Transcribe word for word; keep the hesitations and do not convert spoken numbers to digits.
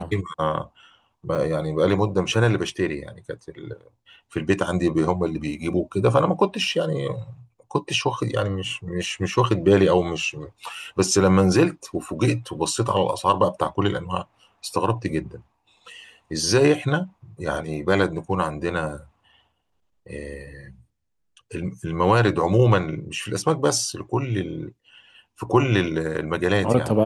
ما ما يعني بقى لي مده مش انا اللي بشتري، يعني كانت ال- في البيت عندي بي- هم اللي بيجيبوا كده، فانا ما كنتش يعني ما كنتش واخد يعني مش مش مش واخد بالي او مش. بس لما نزلت وفوجئت وبصيت على الاسعار بقى بتاع كل الانواع، استغربت جدا. ازاي احنا يعني بلد نكون عندنا آه، الم- الموارد عموما، مش في الاسماك بس، لكل ال... في كل ال- المجالات موارد يعني. طبيعية